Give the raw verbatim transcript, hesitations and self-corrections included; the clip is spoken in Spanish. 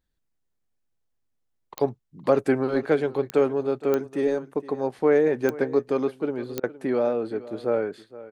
Compartir mi ubicación con todo el mundo todo el tiempo, ¿cómo fue? Ya tengo todos los permisos activados, ya tú sabes.